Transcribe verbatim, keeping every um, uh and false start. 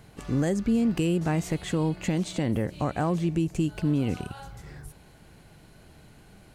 lesbian, gay, bisexual, transgender, or L G B T community.